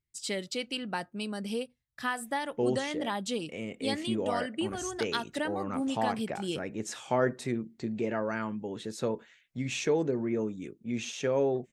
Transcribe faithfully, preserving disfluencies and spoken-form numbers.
चर्चेतील बातमीमध्ये खासदार उदयनराजे यांनी डॉल्बीवरून आक्रमक भूमिका घेतली. Like it's hard to to get around bullshit. So you show the real you. You show